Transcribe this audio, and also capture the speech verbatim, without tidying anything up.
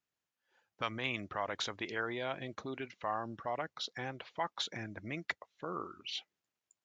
The main products of the area included farm products and fox and mink furs.